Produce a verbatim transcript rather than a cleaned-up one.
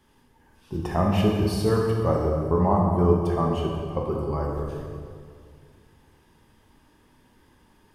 The township is served by the Vermontville Township Public Library.